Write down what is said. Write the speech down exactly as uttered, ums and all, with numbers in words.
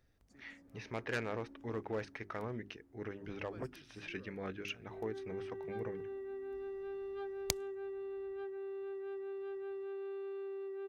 Несмотря на рост уругвайской экономики, уровень безработицы среди молодежи находится на высоком уровне.